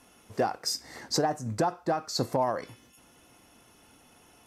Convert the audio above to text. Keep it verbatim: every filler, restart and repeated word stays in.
ducks. So that's Duck Duck Safari.